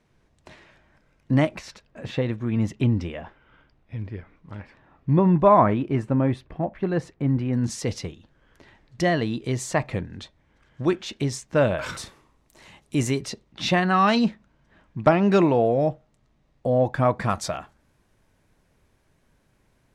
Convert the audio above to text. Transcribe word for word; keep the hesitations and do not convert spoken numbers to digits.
Next shade of green is India. India, right. Mumbai is the most populous Indian city. Delhi is second. Which is third? Is it Chennai, Bangalore, or Calcutta?